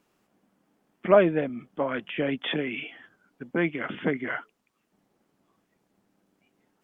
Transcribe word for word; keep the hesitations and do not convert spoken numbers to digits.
Play them by J T, The Bigger Figure.